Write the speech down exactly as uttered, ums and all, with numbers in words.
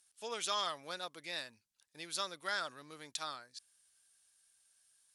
Fuller's arm went up again, and he was on the ground removing ties.